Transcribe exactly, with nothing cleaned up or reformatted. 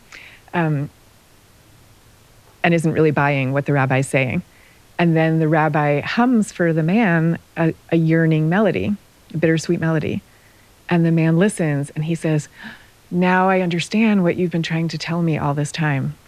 um, and isn't really buying what the rabbi's saying. And then the rabbi hums for the man a, a yearning melody, a bittersweet melody. And the man listens and he says, now I understand what you've been trying to tell me all this time.